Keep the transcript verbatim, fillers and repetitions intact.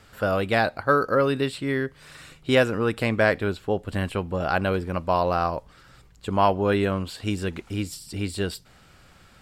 He got hurt early this year. He hasn't really came back to his full potential, but I know he's going to ball out. Jamal Williams, he's a he's he's just